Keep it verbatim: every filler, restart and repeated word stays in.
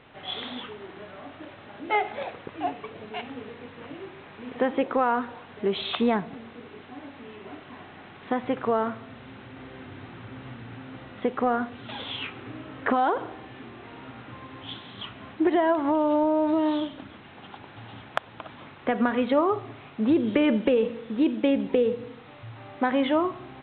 Ça c'est quoi? Le chien. Ça c'est quoi? C'est quoi? Quoi? Bravo. T'as Marie-Jo? Dis bébé. Dis bébé. Marie-Jo?